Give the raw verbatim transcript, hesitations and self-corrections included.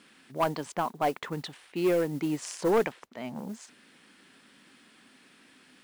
One does not like to interfere in these sort of things."